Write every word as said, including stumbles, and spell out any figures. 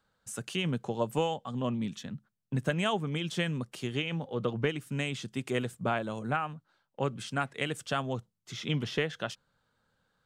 עסקים, מקורבו, ארנון מילצ'ן. נתניהו ומילצ'ן מכירים עוד הרבה לפני שתיק אלף בא אל העולם, עוד בשנת אלף תשע מאות תשעים ושש, כאשר